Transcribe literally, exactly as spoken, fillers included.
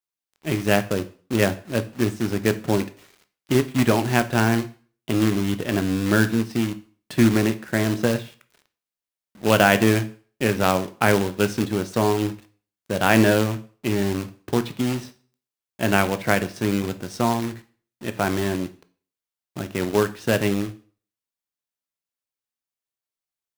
Exactly. Yeah, that, this is a good point. If you don't have time and you need an emergency two-minute cram sesh, what I do is I'll, I will listen to a song that I know in Portuguese, and I will try to sing with the song. If I'm in like a work setting,